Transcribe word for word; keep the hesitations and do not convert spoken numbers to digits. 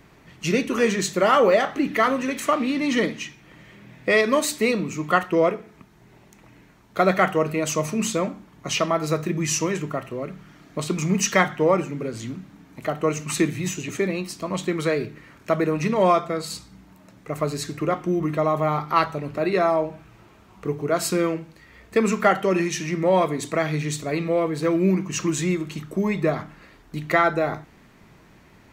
Direito registral é aplicado no direito de família, hein, gente? É, nós temos o cartório, cada cartório tem a sua função, as chamadas atribuições do cartório. Nós temos muitos cartórios no Brasil, cartórios com serviços diferentes. Então nós temos aí tabelião de notas, para fazer escritura pública, lavar ata notarial, procuração. Temos o cartório de registro de imóveis, para registrar imóveis, é o único, exclusivo, que cuida de cada